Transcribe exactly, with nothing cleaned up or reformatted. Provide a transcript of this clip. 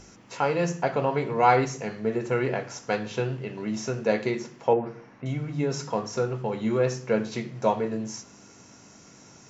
China's economic rise and military expansion in recent decades pose serious concern for U S strategic dominance.